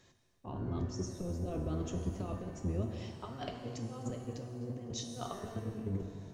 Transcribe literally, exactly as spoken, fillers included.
Anlamsız sözler bana çok hitap etmiyor ama evet, bazı editörlerin içinde